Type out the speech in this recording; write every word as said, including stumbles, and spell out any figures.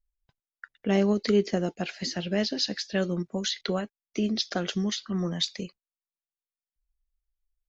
L'aigua utilitzada per fer cervesa s'extreu d'un pou situat dins dels murs del monestir.